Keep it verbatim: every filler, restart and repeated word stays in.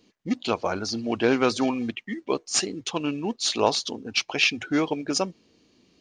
Mittlerweile sind Modellversionen mit über zehn Tonnen Nutzlast und entsprechend höherem Gesamtgewicht